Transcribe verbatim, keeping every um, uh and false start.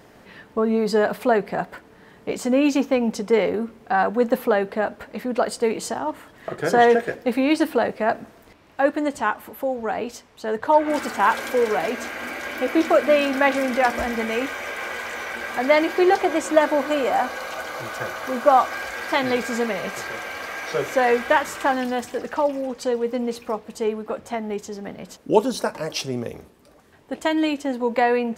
we'll use a, a flow cup. It's an easy thing to do uh, with the flow cup if you would like to do it yourself. Okay, so let's check it. If you use the flow cup, open the tap for full rate, so the cold water tap, full rate. If we put the measuring jug underneath, and then if we look at this level here, we've got ten litres a minute. Okay. So, so that's telling us that the cold water within this property, we've got ten litres a minute. What does that actually mean? The ten litres will go in